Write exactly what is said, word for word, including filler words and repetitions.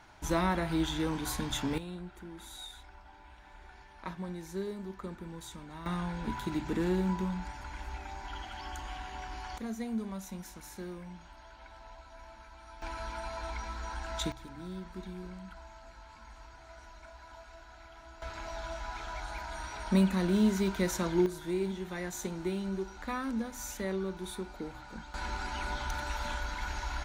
Harmonizar a região dos sentimentos, harmonizando o campo emocional, equilibrando, trazendo uma sensação de equilíbrio. Mentalize que essa luz verde vai acendendo cada célula do seu corpo.